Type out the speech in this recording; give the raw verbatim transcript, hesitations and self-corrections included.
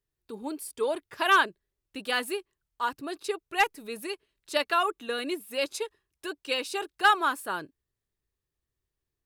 تہنٛد سٹور کھران تکیاز اتھ منٛز چھ پرٛیتھ وز چیک آوٹ لٲنہ زیچھہِ تہٕ کیشر کم آسان۔